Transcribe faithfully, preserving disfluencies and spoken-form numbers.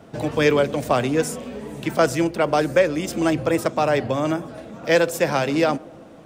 O companheiro Wellington Farias, que fazia um trabalho belíssimo na imprensa paraibana, era de serraria.